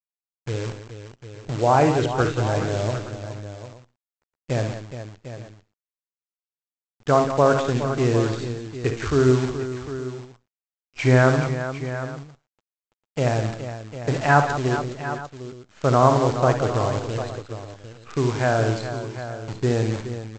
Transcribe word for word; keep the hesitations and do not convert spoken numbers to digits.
Okay. Why this person I know? And, and, and Don Clarkson is a true gem and an absolute, absolute phenomenal psychodramatist who has been